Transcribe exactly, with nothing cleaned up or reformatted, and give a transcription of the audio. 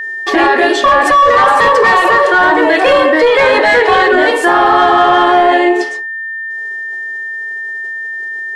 Tage schwarz und Tage tragen, beginnt die ewige Zeit.